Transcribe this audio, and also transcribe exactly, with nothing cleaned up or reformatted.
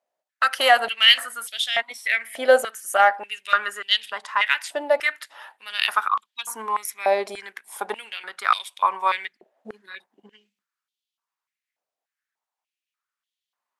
Okay, also du meinst, dass es wahrscheinlich, ähm, viele sozusagen, wie wollen wir sie nennen, vielleicht Heiratsschwindler gibt, wo man dann einfach aufpassen muss, weil die 'ne B Verbindung dann mit dir aufbauen wollen mit Mhm.